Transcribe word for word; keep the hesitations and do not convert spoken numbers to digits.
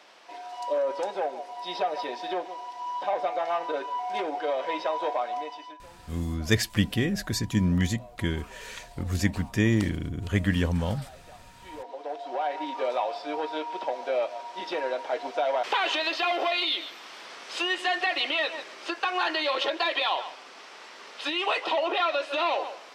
呃，种种迹象显示，就套上刚刚的六个黑箱做法里面，其实。Vous expliquez, est-ce que c'est une musique que vous écoutez euh, régulièrement? 具有某种阻碍力的老师或是不同的意见的人排除在外。大学的校务会议，师生在里面是当然的有权代表，只因为投票的时候。